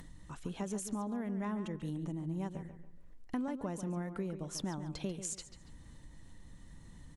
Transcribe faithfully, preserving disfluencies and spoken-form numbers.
Coffee has a smaller and rounder bean than any other, and likewise a more agreeable smell and taste.